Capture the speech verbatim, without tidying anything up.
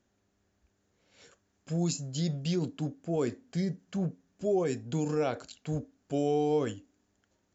пусть дебил тупой ты тупой дурак тупой